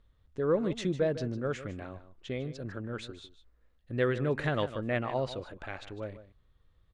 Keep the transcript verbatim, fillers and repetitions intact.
There were only two beds in the nursery now, Jane's and her nurse's, and there was no kennel, for Nana also had passed away.